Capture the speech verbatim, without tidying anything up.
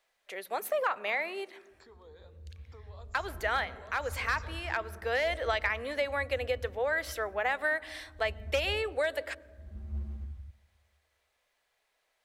Once they got married, I was done. I was happy. I was good. Like, I knew they weren't going to get divorced or whatever. Like, they were the